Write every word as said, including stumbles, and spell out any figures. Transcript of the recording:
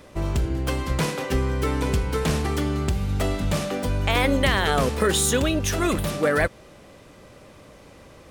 And now, pursuing truth wherever